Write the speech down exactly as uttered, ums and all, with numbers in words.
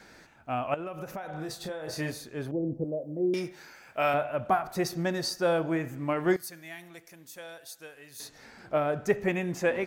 Uh, I love the fact that this church is, is willing to let me, uh, a Baptist minister with my roots in the Anglican church that is uh, dipping into